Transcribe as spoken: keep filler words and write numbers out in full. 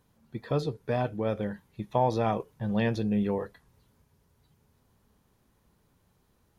Because of bad weather, he falls out and lands in New York.